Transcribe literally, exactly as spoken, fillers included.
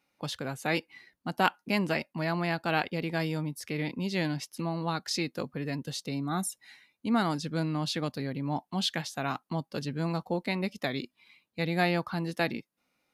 お越しください。また、現在、もやもやからやりがいを見つけるにじゅうの質問ワークシートをプレゼントしています。今の自分のお仕事よりも、もしかしたらもっと自分が貢献できたり、やりがいを感じたり